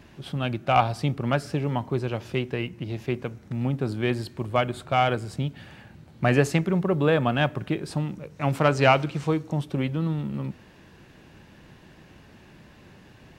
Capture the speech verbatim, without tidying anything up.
isso na guitarra, assim, por mais que seja uma coisa já feita e, e refeita muitas vezes por vários caras, assim, mas é sempre um problema, né? Porque são, é um fraseado que foi construído num, num